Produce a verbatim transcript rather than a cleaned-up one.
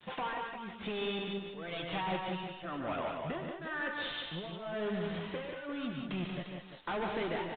Five of these teams were in a tag team turmoil. This match was fairly decent, I will say that.